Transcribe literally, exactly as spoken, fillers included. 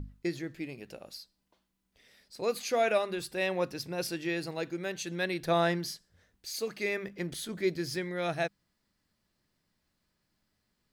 is repeating it to us. So let's try to understand what this message is. And like we mentioned many times, Psukim in Psukei de Zimra have